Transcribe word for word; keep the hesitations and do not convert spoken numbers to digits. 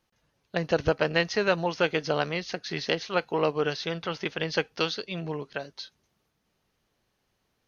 La interdependència de molts d'aquests elements exigeix la col·laboració entre els diferents actors involucrats.